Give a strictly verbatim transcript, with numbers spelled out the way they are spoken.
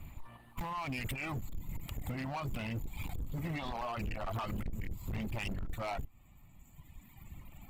Come on, you two. Tell you one thing, I'll give you a little idea on how to maintain your track.